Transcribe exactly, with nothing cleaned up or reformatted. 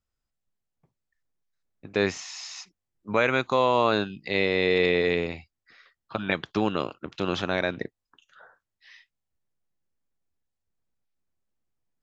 Entonces, voy a irme con, eh, con Neptuno. Neptuno suena grande.